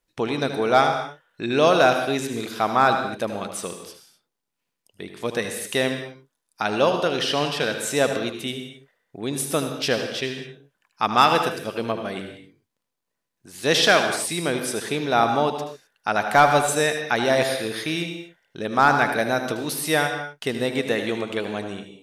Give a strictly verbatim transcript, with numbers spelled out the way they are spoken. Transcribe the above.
פולין הגולה לא להכריז מלחמה על ברית המועצות. בעקבות ההסכם, הלורד הראשון של הצי הבריטי, ווינסטון צ'רצ'יל, אמר את הדברים הבאים: זה שהרוסים היו צריכים לעמוד על הקו הזה היה הכרחי למען הגנת רוסיה כנגד האיום הגרמני.